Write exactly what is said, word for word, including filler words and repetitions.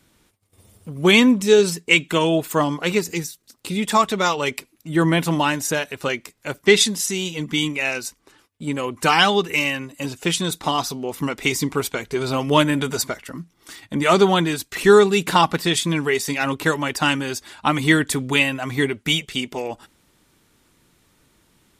when does it go from, I guess, is, can you talk about like your mental mindset, if like efficiency and being as, you know, dialed in as efficient as possible from a pacing perspective is on one end of the spectrum. And the other one is purely competition and racing. I don't care what my time is. I'm here to win. I'm here to beat people.